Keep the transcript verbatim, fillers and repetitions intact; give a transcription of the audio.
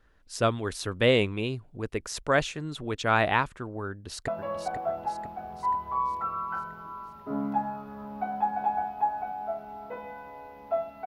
Some were surveying me with expressions which I afterward discovered. discovered, discovered, discovered.